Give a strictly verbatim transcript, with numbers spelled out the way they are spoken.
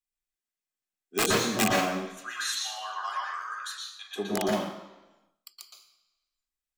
This combined three smaller libraries into one.